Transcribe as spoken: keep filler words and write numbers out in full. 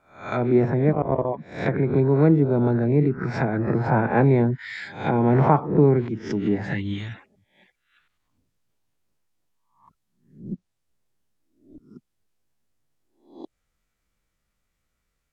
uh, biasanya kalau teknik lingkungan juga magangnya di perusahaan-perusahaan yang uh, manufaktur gitu biasanya.